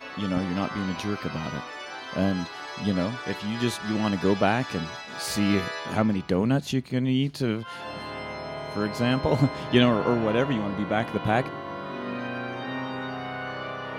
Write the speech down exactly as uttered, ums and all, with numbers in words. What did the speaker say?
you know, you're not being a jerk about it. And, you know, if you just, you want to go back and see how many donuts you can eat, to, for example, you know, or, or whatever, you want to be back at the pack,